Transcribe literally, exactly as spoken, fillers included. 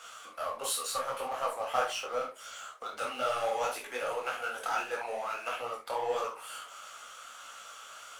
بص الصراحة طول ما احنا في مرحلة الشباب قدامنا وقت كبير أوي إن احنا نتعلم وإن احنا نتطور.